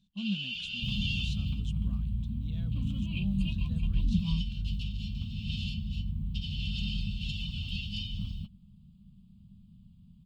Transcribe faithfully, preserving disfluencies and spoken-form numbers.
On the next morning the sun was bright and the air was as warm as it ever is in October.